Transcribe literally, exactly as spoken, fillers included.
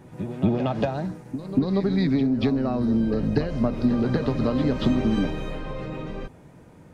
You will not die? No, no believe in general death, but in the death of Dali, absolutely not.